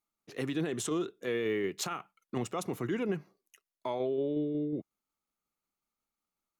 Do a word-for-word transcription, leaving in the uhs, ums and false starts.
at vi i den her episode øh, tager nogle spørgsmål fra lytterne, og